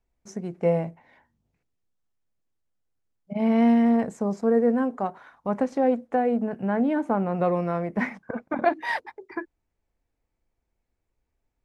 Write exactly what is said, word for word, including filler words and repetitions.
すぎて、ねえ、そう、それでなんか、私は一体な何屋さんなんだろうなみたいな。